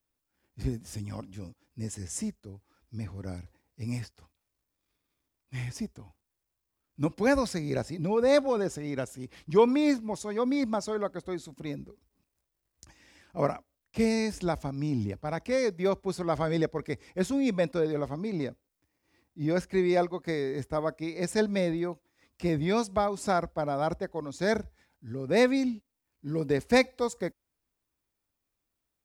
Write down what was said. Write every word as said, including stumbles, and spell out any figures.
Dice, Señor, yo necesito mejorar en esto. Necesito. No puedo seguir así, no debo de seguir así. Yo mismo soy, yo misma soy lo que estoy sufriendo. Ahora, ¿qué es la familia? ¿Para qué Dios puso la familia? Porque es un invento de Dios la familia. Y yo escribí algo que estaba aquí. Es el medio que Dios va a usar para darte a conocer lo débil, los defectos que